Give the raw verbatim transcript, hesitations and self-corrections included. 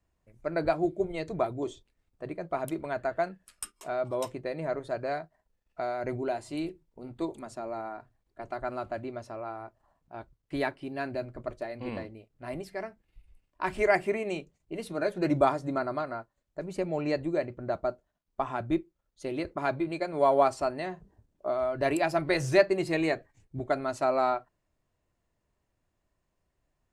Penegak hukumnya itu bagus. Tadi kan Pak Habib mengatakan uh, bahwa kita ini harus ada uh, regulasi untuk masalah, katakanlah tadi masalah uh, keyakinan dan kepercayaan hmm. kita ini. Nah ini sekarang akhir-akhir ini, ini sebenarnya sudah dibahas di mana-mana. Tapi saya mau lihat juga nih pendapat Pak Habib. Saya lihat Pak Habib ini kan wawasannya uh, dari A sampai Z ini saya lihat. Bukan masalah